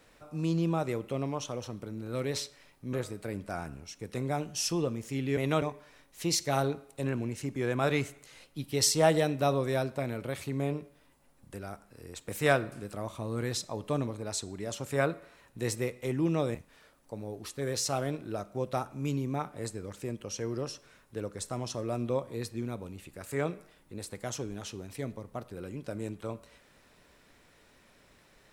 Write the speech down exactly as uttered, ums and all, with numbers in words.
mínima de autónomos a los emprendedores menores de treinta años, que tengan su domicilio menor fiscal en el municipio de Madrid y que se hayan dado de alta en el régimen de la, eh, especial de trabajadores autónomos de la Seguridad Social desde el uno de... Como ustedes saben, la cuota mínima es de doscientos euros, de lo que estamos hablando es de una bonificación, en este caso de una subvención por parte del Ayuntamiento.